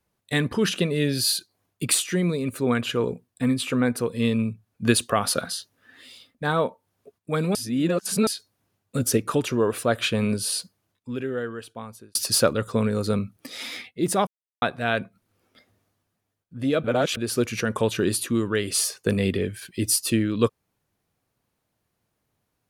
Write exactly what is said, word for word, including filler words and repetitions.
And Pushkin is extremely influential and instrumental in this process. Now, when one sees, let's say, cultural reflections, literary responses to settler colonialism, it's often thought that the objective of this literature and culture is to erase the native. It's to look